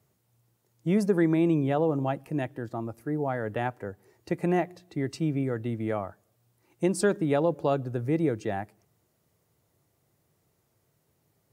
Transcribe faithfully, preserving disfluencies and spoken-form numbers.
Use the remaining yellow and white connectors on the three wire adapter to connect to your T V or D V R. Insert the yellow plug to the video jack